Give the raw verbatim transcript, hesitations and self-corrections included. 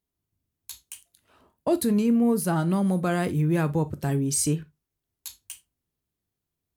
Otu n'ime ụzọ anọ mụbara iri abụọ pụtara ise.